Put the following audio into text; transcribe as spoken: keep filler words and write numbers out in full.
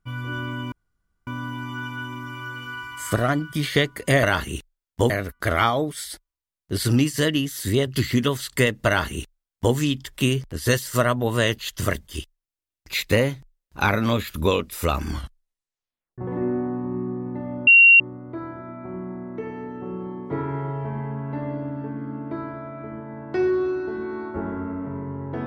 František Erahy, Boer Kraus, Zmizelý svět židovské Prahy, povídky ze Svrabové čtvrti. Čte Arnošt Goldflam.